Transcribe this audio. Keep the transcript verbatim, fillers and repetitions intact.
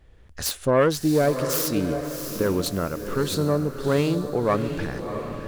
As far as the eye could see, there was not a person on the plain or on the path.